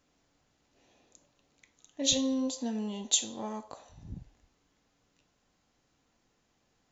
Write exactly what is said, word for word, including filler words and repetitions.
женись на мне чувак